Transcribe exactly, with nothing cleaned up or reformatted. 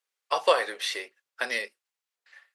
Apayrı bir şey. Hani